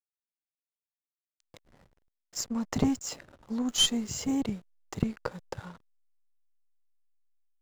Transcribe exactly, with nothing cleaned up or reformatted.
смотреть лучшие серии три кота